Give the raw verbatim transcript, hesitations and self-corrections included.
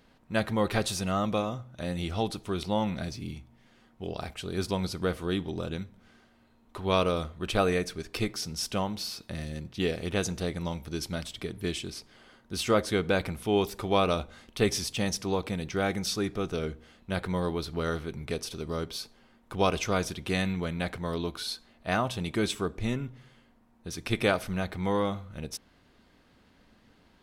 Nakamura catches an armbar, and he holds it for as long as he, well, actually, as long as the referee will let him. Kawada retaliates with kicks and stomps, and yeah, it hasn't taken long for this match to get vicious. The strikes go back and forth. Kawada takes his chance to lock in a Dragon Sleeper, though Nakamura was aware of it and gets to the ropes. Kawada tries it again when Nakamura looks out, and he goes for a pin. There's a kick out from Nakamura, and it's